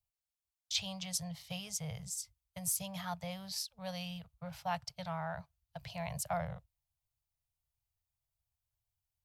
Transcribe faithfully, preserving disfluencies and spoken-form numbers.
changes and phases and seeing how those really reflect in our appearance, our